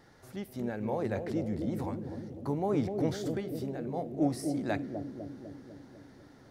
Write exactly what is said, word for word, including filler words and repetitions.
Finalement, est la clé du livre, comment il construit finalement aussi la...